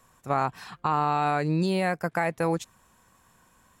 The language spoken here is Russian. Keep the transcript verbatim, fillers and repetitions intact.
а не какая-то очень